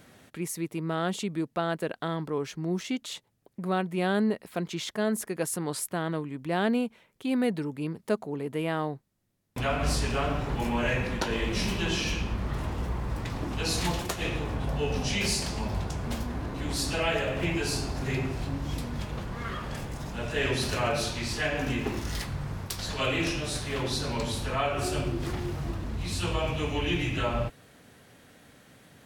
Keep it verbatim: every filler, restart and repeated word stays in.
Pri sveti maši bil pater Ambrož Mušič, gvardijan frančiškanskega samostana v Ljubljani, ki je med drugim takole dejal. Danes je dan, ko bomo rekli, da je čudež, da smo tukaj kot občinstvo, ki vztraja petdeset let na tej avstralski zemlji, s hvaležnostjo vsem Avstralcem, ki so vam dovolili, da